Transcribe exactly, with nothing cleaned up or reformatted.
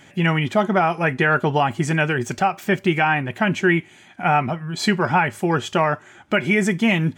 You know, when you talk about like Derek LeBlanc, he's another, he's a top fifty guy in the country, um, super high four star, but he is, again,